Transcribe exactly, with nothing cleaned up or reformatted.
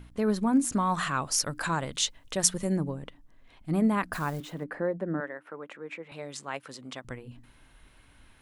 There was one small house or cottage just within the wood, and in that cottage had occurred the murder for which Richard Hare's life was in jeopardy.